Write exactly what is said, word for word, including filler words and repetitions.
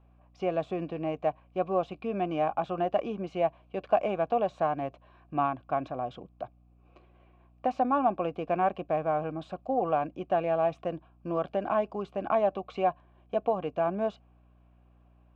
Siellä syntyneitä ja vuosikymmeniä asuneita ihmisiä, jotka eivät ole saaneet maan kansalaisuutta. Tässä maailmanpolitiikan arkipäiväohjelmassa kuullaan italialaisten nuorten aikuisten ajatuksia ja pohditaan myös